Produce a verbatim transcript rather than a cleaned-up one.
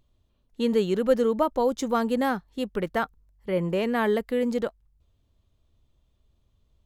இந்த இருபது ரூபா பவுச் வாங்கினா இப்படித்தான், ரெண்டே நாள்ல கிழிஞ்சிடும்.